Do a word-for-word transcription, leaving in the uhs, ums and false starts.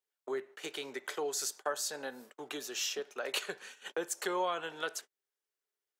with picking the closest person and who gives a shit. Like, let's go on and let's